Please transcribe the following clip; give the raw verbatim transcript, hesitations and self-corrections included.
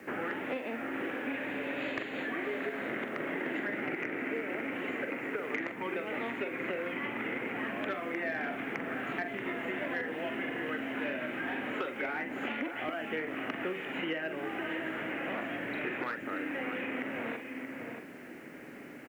Mm-mm. So yeah, as you can see, we're walking towards the... What's up, guys? Alright, there. Go to Seattle. It's my time.